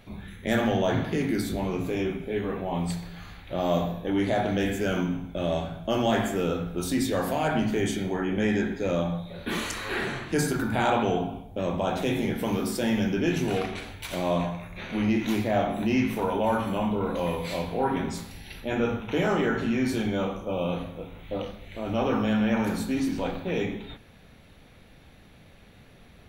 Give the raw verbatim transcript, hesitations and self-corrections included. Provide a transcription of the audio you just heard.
Animal like pig is one of the fav favorite ones. Uh, and we had to make them, uh, unlike the, the C C R five mutation where you made it uh, histocompatible uh, by taking it from the same individual, uh, we, need, we have need for a large number of, of organs. And the barrier to using a, a, a, another mammalian species like pig